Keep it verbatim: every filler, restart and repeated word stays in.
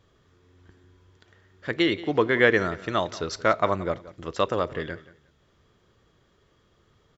Хоккей, Кубок Гагарина, финал ЦСКА «Авангард», двадцатого апреля.